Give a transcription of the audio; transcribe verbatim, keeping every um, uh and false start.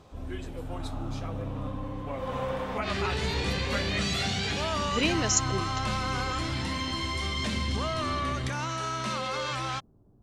Время скульт.